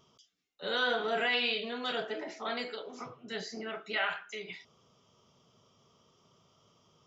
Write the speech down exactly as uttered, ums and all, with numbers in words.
Uh, vorrei il numero telefonico del signor Piatti.